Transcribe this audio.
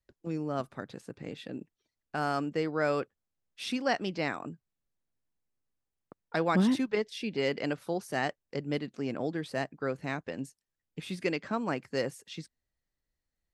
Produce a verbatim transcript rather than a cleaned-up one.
We love participation. Um, they wrote, "She let me down. I watched what? two bits she did in a full set, admittedly an older set. Growth happens. If she's going to come like this, she's